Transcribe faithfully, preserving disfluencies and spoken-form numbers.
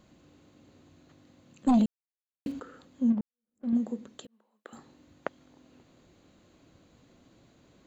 Лик губки Боба.